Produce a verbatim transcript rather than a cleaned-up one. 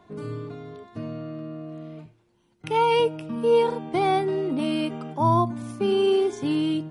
Kijk, hier ben ik op visite.